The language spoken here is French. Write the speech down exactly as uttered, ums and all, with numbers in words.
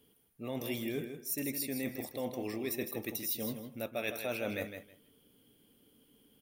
Landrieux, sélectionné pourtant pour jouer cette compétition, n'apparaîtra jamais.